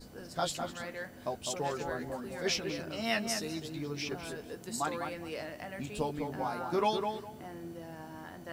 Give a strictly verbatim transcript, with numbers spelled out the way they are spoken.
the custom writer helps stores run more efficiently and, and saves dealerships uh, the money. And the energy. He told me why. Good old.